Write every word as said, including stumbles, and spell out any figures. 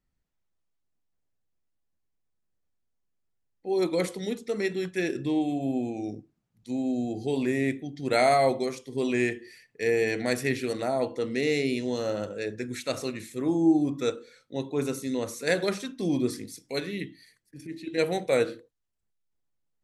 Pô, eu gosto muito também do, inte- do, do rolê cultural, gosto do rolê é, mais regional também, uma é, degustação de fruta, uma coisa assim numa serra. Gosto de tudo, assim. Você pode se sentir bem à vontade.